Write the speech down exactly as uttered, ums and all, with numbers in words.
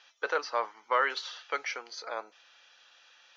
Petals have various functions and